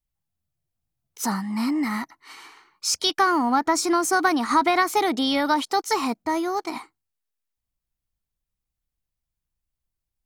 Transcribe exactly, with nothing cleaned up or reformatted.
残念ね。指揮官を私のそばにはべらせる理由が一つ減ったようで。